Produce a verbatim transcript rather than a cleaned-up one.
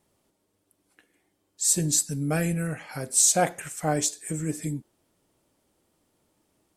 Since the miner had sacrificed everything